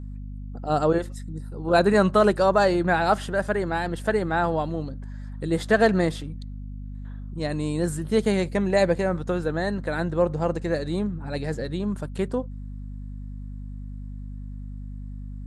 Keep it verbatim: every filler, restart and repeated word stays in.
اه او يمسك، وبعدين ينطلق اه بقى، ما يعرفش بقى فارق معاه مش فارق معاه هو عموما، اللي يشتغل ماشي. يعني نزلت لي كده كام لعبه كده من بتوع زمان، كان عندي برضه هارد كده قديم على جهاز قديم فكيته.